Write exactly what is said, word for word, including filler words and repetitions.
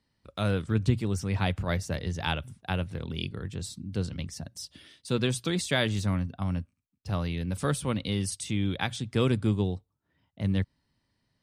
a ridiculously high price that is out of out of their league or just doesn't make sense. So there's three strategies I want to I want to tell you, and the first one is to actually go to Google and their